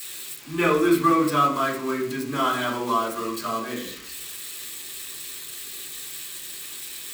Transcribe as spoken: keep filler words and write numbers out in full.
No, this Rotom microwave does not have a live Rotom in it.